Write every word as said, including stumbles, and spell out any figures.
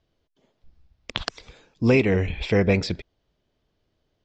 Later, Fairbanks appealed.